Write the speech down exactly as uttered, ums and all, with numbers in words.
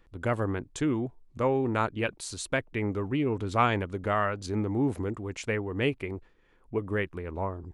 The government, too, though not yet suspecting the real design of the Guards in the movement which they were making, were greatly alarmed.